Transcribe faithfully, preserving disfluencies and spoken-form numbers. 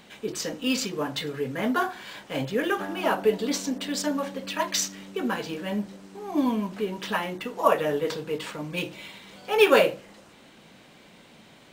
It's an easy one to remember, and you look me up and listen to some of the tracks. You might even hmm, be inclined to order a little bit from me. Anyway,